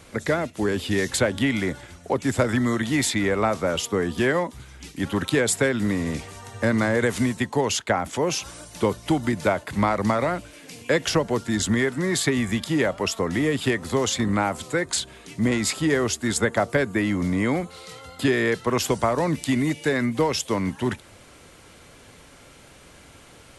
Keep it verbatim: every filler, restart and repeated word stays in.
που έχει εξαγγείλει ότι θα δημιουργήσει η Ελλάδα στο Αιγαίο. Η Τουρκία στέλνει ένα ερευνητικό σκάφος, το Τούμπιντακ Μάρμαρα, έξω από τη Σμύρνη σε ειδική αποστολή. Έχει εκδώσει ναύτεξ με ισχύ έως τις δεκαπέντε Ιουνίου και προς το παρόν κινείται εντός των Τουρκικών.